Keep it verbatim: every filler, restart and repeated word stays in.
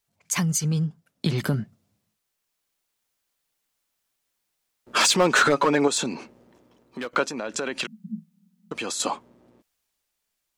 장지민 읽음. 하지만 그가 꺼낸 것은 몇 가지 날짜를 기록이었어.